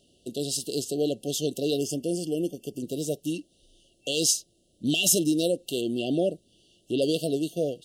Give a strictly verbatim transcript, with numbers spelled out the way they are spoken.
Entonces este, este güey le puso entre ella, dice, entonces lo único que te interesa a ti es más el dinero que mi amor. Y la vieja le dijo,